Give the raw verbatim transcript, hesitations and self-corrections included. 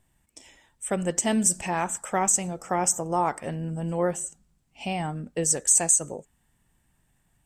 From the Thames path crossing across the loch in the north Ham is accessible.